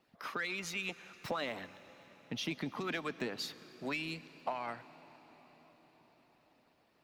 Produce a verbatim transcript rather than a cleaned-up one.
crazy plan. And she concluded with this: we are